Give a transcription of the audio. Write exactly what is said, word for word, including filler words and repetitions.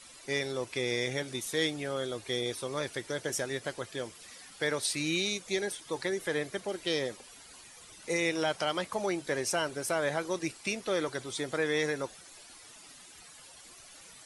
en lo que es el diseño, en lo que son los efectos especiales y esta cuestión. Pero sí tiene su toque diferente porque eh, la trama es como interesante, ¿sabes? Algo distinto de lo que tú siempre ves, de lo